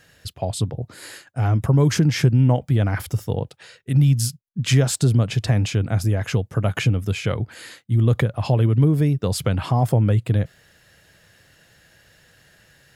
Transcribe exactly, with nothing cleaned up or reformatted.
as possible. Um, promotion should not be an afterthought. It needs just as much attention as the actual production of the show. You look at a Hollywood movie, they'll spend half on making it,